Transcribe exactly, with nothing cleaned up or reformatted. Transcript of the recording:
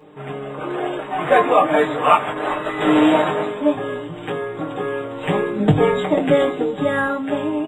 比赛就要开始了。